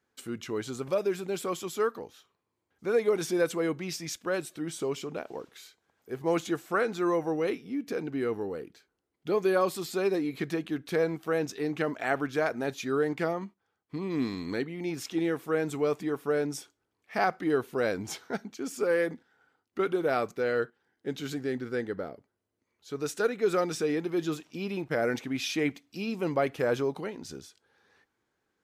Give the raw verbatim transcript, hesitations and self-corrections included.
food choices of others in their social circles. Then they go to say that's why obesity spreads through social networks. If most of your friends are overweight, you tend to be overweight. Don't they also say that you can take your ten friends' income, average that, and that's your income? Hmm, maybe you need skinnier friends, wealthier friends, happier friends. Just saying, putting it out there. Interesting thing to think about. So the study goes on to say individuals' eating patterns can be shaped even by casual acquaintances.